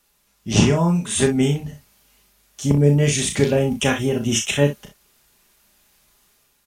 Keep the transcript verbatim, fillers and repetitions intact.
Jiang Zemin, qui menait jusque-là une carrière discrète.